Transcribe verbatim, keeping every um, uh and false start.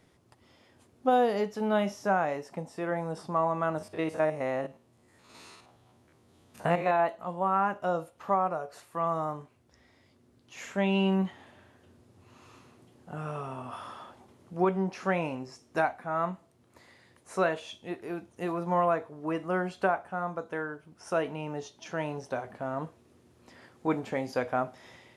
But it's a nice size considering the small amount of space I had. I got a lot of products from Train, uh, wooden trains dot com. Slash, it, it, it was more like whittlers dot com, but their site name is trains dot com. wooden trains dot com.